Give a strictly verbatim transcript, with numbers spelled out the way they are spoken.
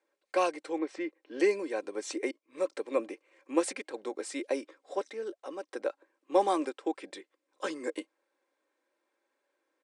ꯀꯥꯒꯤ ꯊꯣꯡ ꯑꯁꯤ ꯂꯦꯡꯉꯨ ꯌꯥꯗꯕꯁꯤ ꯑꯩ ꯉꯛꯇꯕ ꯉꯝꯗꯦ꯫ ꯃꯁꯤꯒꯤ ꯊꯧꯗꯣꯛ ꯑꯁꯤ ꯑꯩ ꯍꯣꯇꯦꯜ ꯑꯃꯠꯇꯗ ꯃꯃꯥꯡꯗ ꯊꯣꯛꯈꯤꯗ꯭ꯔꯤ꯫ ꯑꯩ ꯉꯛꯏ!